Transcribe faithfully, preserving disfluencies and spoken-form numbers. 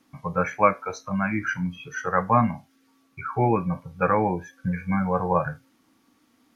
подошла к остановившемуся шарабану и холодно поздоровалась с княжной Варварой.